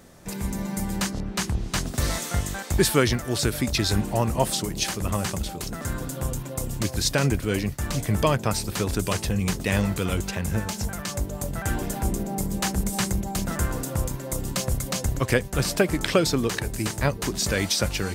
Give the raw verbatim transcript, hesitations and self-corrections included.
This version also features an on-off switch for the high-pass filter. With the standard version, you can bypass the filter by turning it down below ten hertz. Okay, let's take a closer look at the output stage saturation.